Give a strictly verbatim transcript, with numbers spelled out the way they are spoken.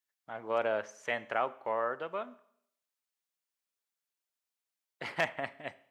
Agora, Central Córdoba.